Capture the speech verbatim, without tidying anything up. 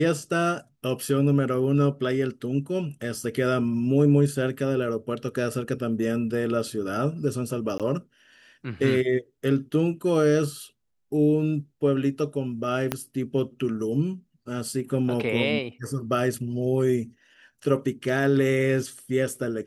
Esta opción número uno, Playa El Tunco, este queda muy, muy cerca del aeropuerto, queda cerca también de la ciudad de San Salvador. Ujú. Eh, El Tunco es un pueblito con vibes tipo Tulum, así Ok. como con esos vibes muy tropicales, fiesta